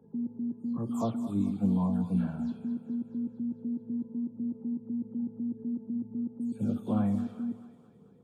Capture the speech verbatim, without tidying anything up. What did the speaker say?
Or possibly even longer than that. In the flying